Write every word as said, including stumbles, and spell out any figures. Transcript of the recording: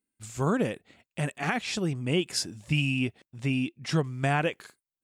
subvert it and actually makes the the dramatic